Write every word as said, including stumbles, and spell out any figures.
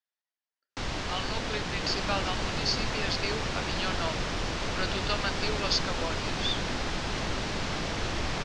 El nucli principal del municipi es diu Avinyó Nou, però tothom en diu Les Cabòries.